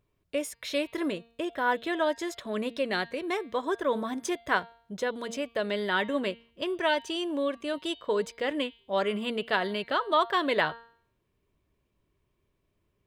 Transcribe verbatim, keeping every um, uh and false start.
इस क्षेत्र में एक आर्कियोलॉजिस्ट होने के नाते मैं बहुत रोमांचित था जब मुझे तमिलनाडु में इन प्राचीन मूर्तियों की खोज करने और इन्हें निकालने का मौका मिला।